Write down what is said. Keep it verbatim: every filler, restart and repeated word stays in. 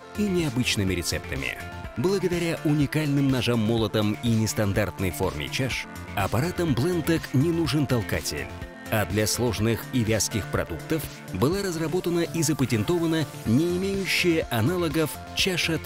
и необычными рецептами. Благодаря уникальным ножам-молотам и нестандартной форме чаш, аппаратам Blendtec не нужен толкатель. А для сложных и вязких продуктов была разработана и запатентована не имеющая аналогов чаша